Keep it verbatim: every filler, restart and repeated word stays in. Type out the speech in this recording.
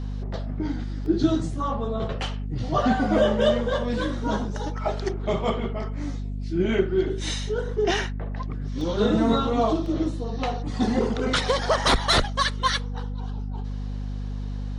Çok слабо нам. Чего? Ну я не могу.